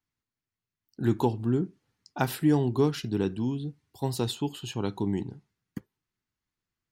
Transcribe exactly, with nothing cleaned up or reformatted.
Le Corbleu, affluent gauche de la Douze, prend sa source sur la commune.